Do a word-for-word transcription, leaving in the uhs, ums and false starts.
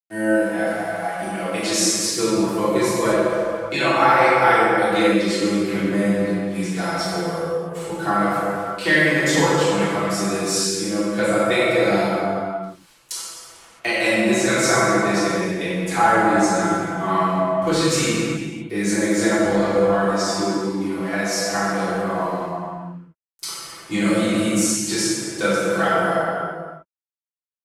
you know, it just it's feels more focused. But you know, I I again just really commend these guys for for kind of carrying the torch when it comes to this, you know, because I think, uh, and, and this is gonna sound like this, and it entirely is not. Um, Pusha T is an example of an artist who, you know, has kind of, um, you know, he, he's just does the crowd rap.